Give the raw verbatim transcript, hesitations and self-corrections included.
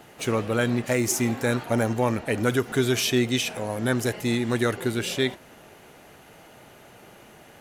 kapcsolatban lenni helyi szinten, hanem van egy nagyobb közösség is, a nemzeti magyar közösség.